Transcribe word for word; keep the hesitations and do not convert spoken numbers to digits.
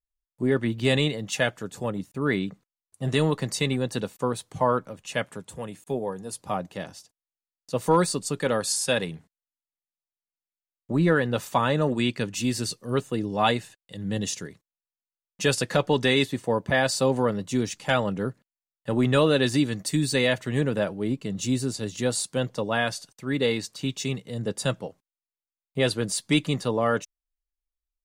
We are beginning in chapter twenty-three, and then we'll continue into the first part of chapter twenty-four in this podcast. So first, let's look at our setting. We are in the final week of Jesus' earthly life and ministry. Just a couple days before Passover on the Jewish calendar, and we know that it's even Tuesday afternoon of that week, and Jesus has just spent the last three days teaching in the temple. He has been speaking to large